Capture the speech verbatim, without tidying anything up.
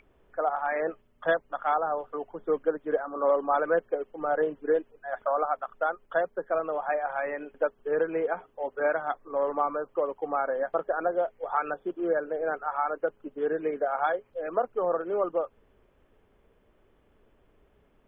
kala ahaayeen qayb dhaqaalaha wuxuu ku soo geli jiray ama nolol maalmeedka ay ku maareyn jireen in ay xoolaha dhaqtaan qaybta kalena waxay ahaayeen dad beeraley ah oo beeraha nolol maalmeedkooda ku maareeya marka anaga waxaan nasiib u yeelnay inaan ahaano dadkii beeraleyda ahay markii hore nin walba